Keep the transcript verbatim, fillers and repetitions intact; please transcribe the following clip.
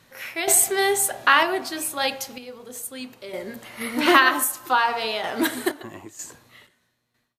Christmas, I would just like to be able to sleep in past five A M Nice.